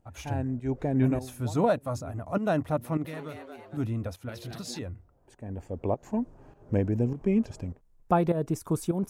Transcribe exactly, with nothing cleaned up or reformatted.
abstimmen. Wenn es für so etwas eine Online-Plattform gäbe, würde ihn das vielleicht interessieren. Bei der Diskussion